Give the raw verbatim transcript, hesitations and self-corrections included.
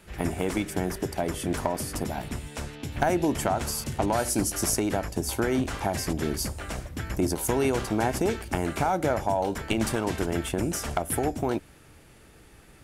and heavy transportation costs today. Able trucks are licensed to seat up to three passengers. These are fully automatic and cargo hold internal dimensions are four point